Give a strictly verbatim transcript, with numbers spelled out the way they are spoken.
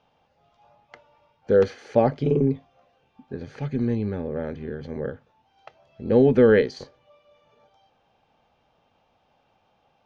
There's fucking... There's a fucking mini mall around here somewhere. I know there is.